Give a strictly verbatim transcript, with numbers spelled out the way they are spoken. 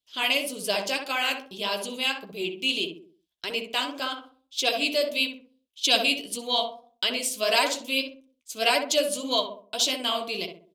हाणें झुजाच्या काळांत ह्या जुंव्यांक भेट दिली आनी तांकां शहीद द्वीप, शहीद जुंवो आनी स्वराज द्वीप, स्वराज्य जुंवो अशें नांव दिलें.